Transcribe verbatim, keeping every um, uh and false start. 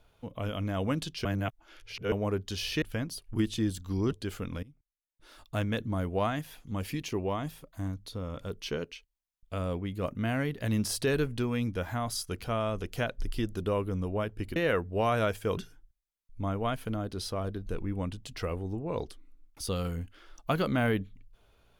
I, I now went to church. I now I wanted to share fence, which is good, differently. I met my wife, my future wife, at uh, at church. Uh, we got married, and instead of doing the house, the car, the cat, the kid, the dog, and the white picket bear, why I felt, my wife and I decided that we wanted to travel the world. So I got married